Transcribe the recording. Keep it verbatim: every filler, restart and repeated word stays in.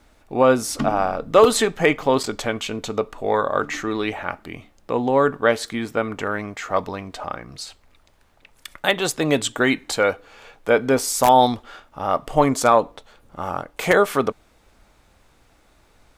was, uh, those who pay close attention to the poor are truly happy. The Lord rescues them during troubling times. I just think it's great to that this psalm uh, points out uh, care for the